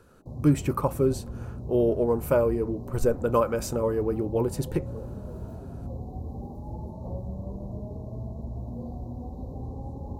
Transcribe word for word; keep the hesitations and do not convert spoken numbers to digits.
boost your coffers, or, or on failure will present the nightmare scenario where your wallet is picked.